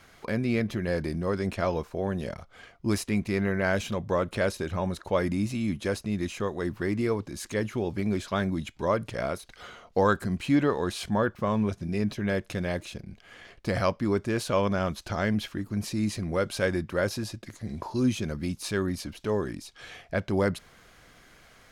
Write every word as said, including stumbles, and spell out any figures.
and the internet in Northern California. Listening to international broadcasts at home is quite easy. You just need a shortwave radio with a schedule of English language broadcast, or a computer or smartphone with an internet connection. To help you with this, I'll announce times, frequencies, and website addresses at the conclusion of each series of stories. At the website